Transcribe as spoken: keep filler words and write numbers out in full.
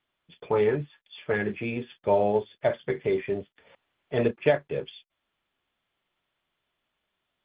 plans, strategies, goals, expectations, and objectives.